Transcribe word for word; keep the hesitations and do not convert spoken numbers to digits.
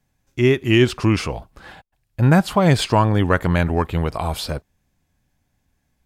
It is crucial. And that's why I strongly recommend working with Offset.